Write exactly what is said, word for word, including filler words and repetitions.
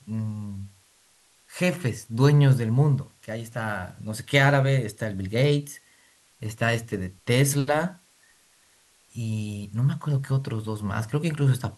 mm, jefes, dueños del mundo, que ahí está, no sé qué árabe, está el Bill Gates, está este de Tesla y no me acuerdo qué otros dos más, creo que incluso está